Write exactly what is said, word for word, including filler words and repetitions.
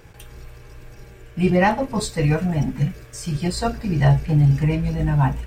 Liberado posteriormente, siguió su actividad en el gremio de navales.